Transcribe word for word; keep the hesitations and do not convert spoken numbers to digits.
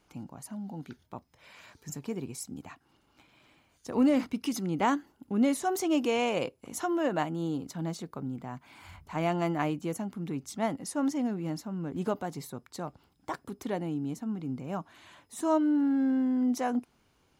마케팅과 성공 비법 분석해드리겠습니다. 자, 오늘 빅퀴즈입니다. 오늘 수험생에게 선물 많이 전하실 겁니다. 다양한 아이디어 상품도 있지만 수험생을 위한 선물, 이거 빠질 수 없죠. 딱 붙으라는 의미의 선물인데요. 수험장